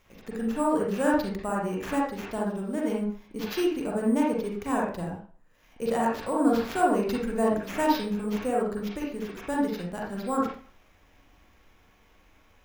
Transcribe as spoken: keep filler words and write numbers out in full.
The control exerted by the accepted standard of living is chiefly of a negative character. It acts almost solely to prevent recession from a scale of conspicuous expenditure that has once